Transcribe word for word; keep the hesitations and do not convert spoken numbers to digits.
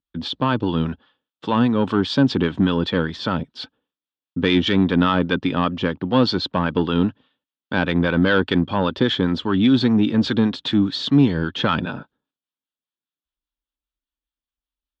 spy balloon flying over sensitive military sites. Beijing denied that the object was a spy balloon, adding that American politicians were using the incident to smear China.